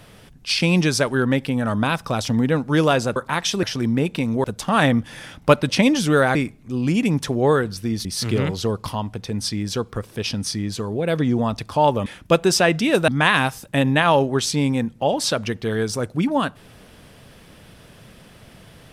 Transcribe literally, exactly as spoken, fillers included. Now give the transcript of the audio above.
changes that we were making in our math classroom, we didn't realize that we're actually actually making work at the time, but the changes we were actually leading towards these skills mm-hmm. or competencies or proficiencies or whatever you want to call them. But this idea that math, and now we're seeing in all subject areas, like we want